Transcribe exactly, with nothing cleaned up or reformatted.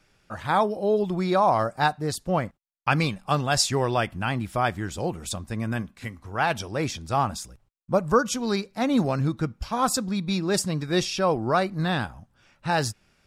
or how old we are at this point. I mean, unless you're like ninety-five years old or something, and then congratulations, honestly. But virtually anyone who could possibly be listening to this show right now has